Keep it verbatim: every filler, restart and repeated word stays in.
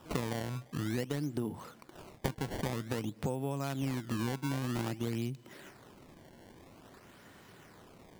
tele jeden duch. Pokiaľ boli povolaní k jednej nádeji,